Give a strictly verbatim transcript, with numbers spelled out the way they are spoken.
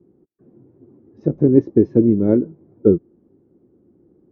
Certaines espèces animales peuvent.